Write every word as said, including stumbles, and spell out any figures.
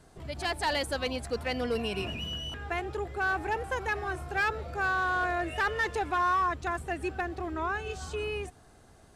De ce ați ales să veniți cu Trenul Unirii? Pentru că vrem să demonstrăm că înseamnă ceva această zi pentru noi și